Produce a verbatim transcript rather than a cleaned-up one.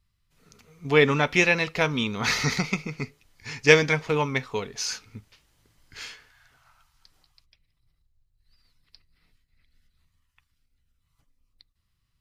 Bueno, una piedra en el camino. Ya vendrán juegos mejores.